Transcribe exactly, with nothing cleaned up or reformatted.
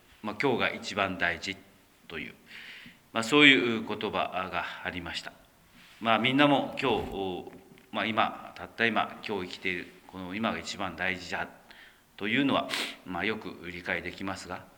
まあ、今日が一番大事という、まあ、そういう言葉がありました。まあ、みんなも今日、まあ、今たった今今日生きているこの今が一番大事だというのは、まあ、よく理解できますが、